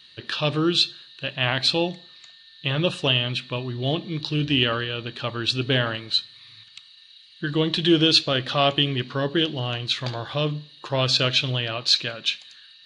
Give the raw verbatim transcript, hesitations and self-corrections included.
that covers the axle and the flange, but we won't include the area that covers the bearings. You're going to do this by copying the appropriate lines from our hub cross-section layout sketch.